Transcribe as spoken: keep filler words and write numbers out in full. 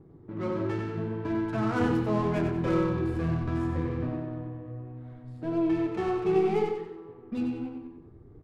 Time's forever frozen still, so you can give me